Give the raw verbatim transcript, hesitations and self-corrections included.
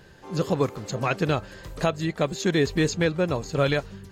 زخبركم سمعتنا كابزي كابسوري اس بي اس ميلبورن استراليا